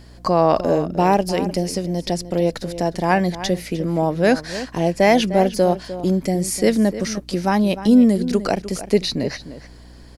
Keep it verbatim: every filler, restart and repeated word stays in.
Jako bardzo intensywny czas projektów teatralnych czy filmowych, ale też bardzo intensywne poszukiwanie innych dróg artystycznych.